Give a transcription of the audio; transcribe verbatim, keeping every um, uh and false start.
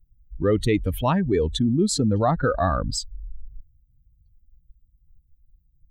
Rotate the flywheel to loosen the rocker arms.